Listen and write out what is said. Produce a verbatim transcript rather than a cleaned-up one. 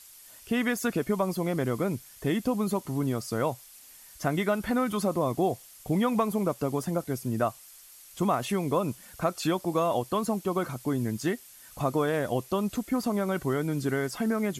케이비에스 개표 방송의 매력은 데이터 분석 부분이었어요. 장기간 패널 조사도 하고 공영방송답다고 생각됐습니다. 좀 아쉬운 건 각 지역구가 어떤 성격을 갖고 있는지, 과거에 어떤 투표 성향을 보였는지를 설명해 주